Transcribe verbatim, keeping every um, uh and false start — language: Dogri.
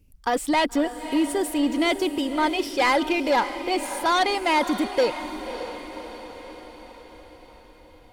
असलै च इस सीजनै च टीमा ने शैल खेढेआ ते सारे मैच जित्ते।